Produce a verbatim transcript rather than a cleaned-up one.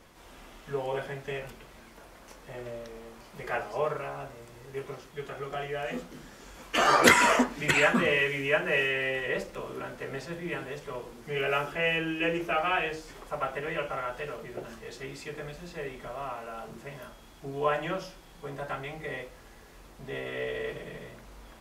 luego de gente eh, de Calahorra, de, de, otros, de otras localidades, vivían de, vivían de esto, durante meses vivían de esto. Miguel Ángel Elizaga es zapatero y alpargatero y durante seis siete meses se dedicaba a la dulzaina. Hubo años, cuenta también que de